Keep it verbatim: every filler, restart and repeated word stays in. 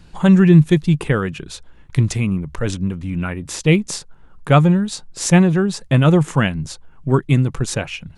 one hundred fifty carriages containing the President of the United States, governors, senators, and other friends were in the procession.